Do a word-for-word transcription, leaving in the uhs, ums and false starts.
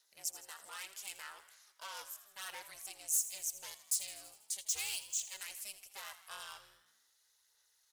Because when that line came out of not everything is, is meant to, to change, and I think that um,